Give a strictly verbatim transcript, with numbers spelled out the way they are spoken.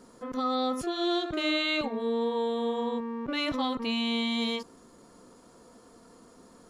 他赐给我美好的